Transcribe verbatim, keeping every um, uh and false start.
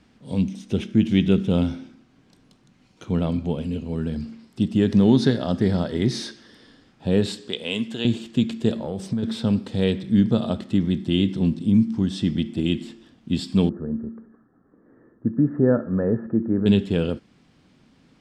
Und da spielt wieder der Colombo eine Rolle. Die Diagnose A D H S heißt beeinträchtigte Aufmerksamkeit, Überaktivität und Impulsivität ist notwendig. Die bisher meistgegebene Therapie